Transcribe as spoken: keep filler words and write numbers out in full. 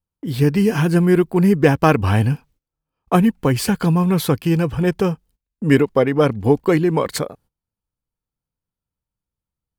यदि आज मेरो कुनै व्यापार भएन अनि पैसा कमाउन सकिएन भने त मेरो परिवार भोकैले मर्छ।